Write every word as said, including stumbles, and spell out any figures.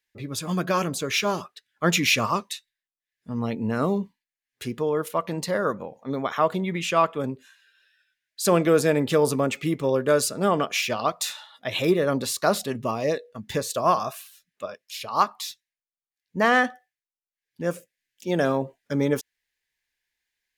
People say, oh my God, I'm so shocked. Aren't you shocked? I'm like, no, people are fucking terrible. I mean, how can you be shocked when someone goes in and kills a bunch of people or does? No, I'm not shocked. I hate it. I'm disgusted by it. I'm pissed off, but shocked? Nah. If, you know, I mean, if